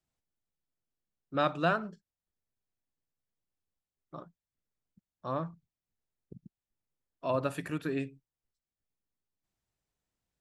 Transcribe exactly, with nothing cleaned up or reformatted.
مابلاند. اه. اه. اه ده فكرته ايه؟